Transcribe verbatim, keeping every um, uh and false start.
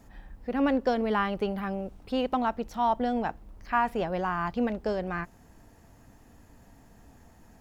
คือถ้ามันเกินเวลาจริงๆทางพี่ต้องรับผิดชอบเรื่องแบบค่าเสียเวลาที่มันเกินมา